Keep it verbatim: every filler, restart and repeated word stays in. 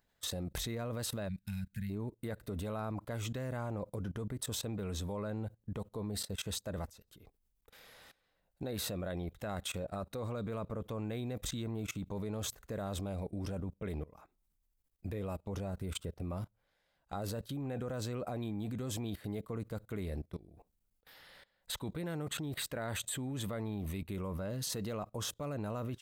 jsem přijal ve svém átriu, jak to dělám každé ráno od doby, co jsem byl zvolen do komise dvacet šest. Nejsem ranní ptáče a tohle byla proto nejnepříjemnější povinnost, která z mého úřadu plynula. Byla pořád ještě tma a zatím nedorazil ani nikdo z mých několika klientů. Skupina nočních strážců zvaní vigilové seděla ospale na lavičce